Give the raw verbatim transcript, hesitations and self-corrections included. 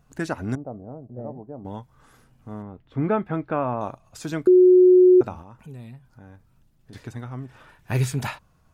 되지 않는다면 네. 제가 보기엔 뭐 어, 중간 평가 수준다. 네. 네. 이렇게 생각합니다. 알겠습니다.